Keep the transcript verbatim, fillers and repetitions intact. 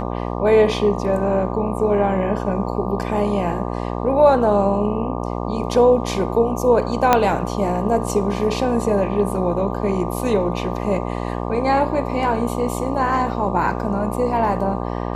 我也是觉得工作让人很苦不堪言。如果能一周只工作一到两天，那岂不是剩下的日子我都可以自由支配？我应该会培养一些新的爱好吧，可能接下来的